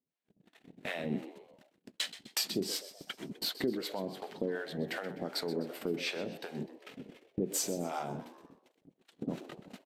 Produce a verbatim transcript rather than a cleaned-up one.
And just, just good, responsible players, and we're turning pucks over in the first shift. And it's, uh,